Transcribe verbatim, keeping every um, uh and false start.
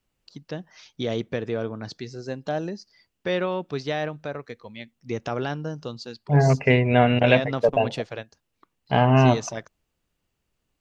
quita y ahí perdió algunas piezas dentales, pero pues ya era un perro que comía dieta blanda, entonces Ah, pues ok, no, en no le realidad no afecta fue mucho tanto. diferente. Sí, Ah, exacto.